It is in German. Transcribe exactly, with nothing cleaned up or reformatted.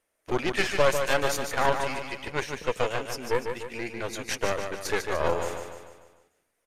Politisch weist Anderson County die typischen Präferenzen ländlich gelegener Südstaatenbezirke auf.